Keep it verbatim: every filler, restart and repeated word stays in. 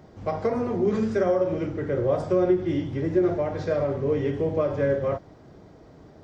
పక్కనున్న ఊరు నుంచి రావడం మొదలుపెట్టారు. వాస్తవానికి గిరిజన పాఠశాలల్లో ఏకోపాధ్యాయ పాఠ